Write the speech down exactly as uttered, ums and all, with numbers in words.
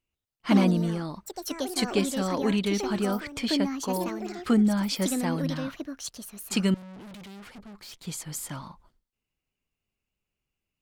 하나님이여, 주께서 우리를 버려 흩으셨고 분노하셨사오나 지금 우리를 회복시키소서.